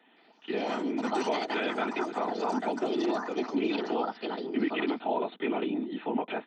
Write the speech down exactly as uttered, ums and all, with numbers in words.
Det var ett väldigt intressant samtal där vi kom in på hur mycket det mentala spelar in i form av press.